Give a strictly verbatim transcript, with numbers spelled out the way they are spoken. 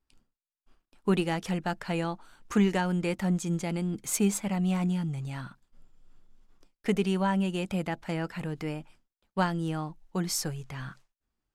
우리가 결박하여 불 가운데 던진 자는 세 사람이 아니었느냐. 그들이 왕에게 대답하여 가로되 왕이여 올소이다.